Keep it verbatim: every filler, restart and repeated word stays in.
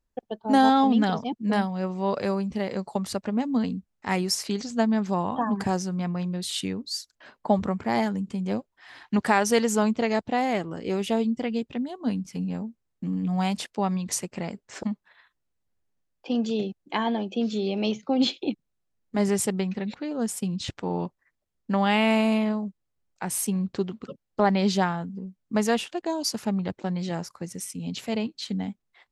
Pra tua avó Não, também, por não, exemplo? não. Eu vou, eu entre, eu compro só pra minha mãe. Aí os filhos da minha avó, no Tá. caso minha mãe e meus tios, compram pra ela, entendeu? No caso eles vão entregar pra ela. Eu já entreguei pra minha mãe, entendeu? Não é tipo amigo secreto. Entendi. Ah, não, entendi. É meio escondido. Mas vai ser bem tranquilo, assim, tipo, não é assim tudo planejado. Mas eu acho legal a sua família planejar as coisas assim. É diferente, né?